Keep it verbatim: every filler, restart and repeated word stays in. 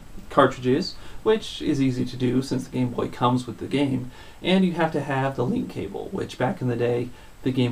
cartridges, which is easy to do since the Game Boy comes with the game, and you have to have the link cable, which back in the day the Game